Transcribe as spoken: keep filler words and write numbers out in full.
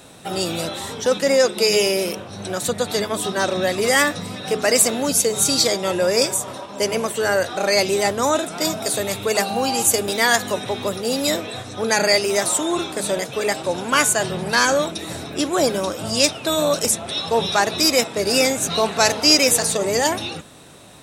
Niños. Yo creo que nosotros tenemos una ruralidad que parece muy sencilla y no lo es. Tenemos una realidad norte, que son escuelas muy diseminadas con pocos niños, una realidad sur, que son escuelas con más alumnado, y bueno, y esto es compartir experiencia, compartir esa soledad.